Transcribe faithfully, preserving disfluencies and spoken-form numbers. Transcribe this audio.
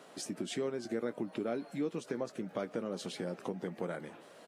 instituciones, guerra cultural y otros temas que impactan a la sociedad contemporánea.